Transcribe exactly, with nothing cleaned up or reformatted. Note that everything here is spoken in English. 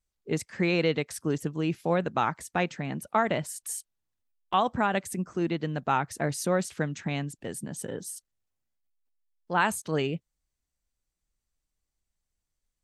is created exclusively for the box by trans artists. All products included in the box are sourced from trans businesses. Lastly,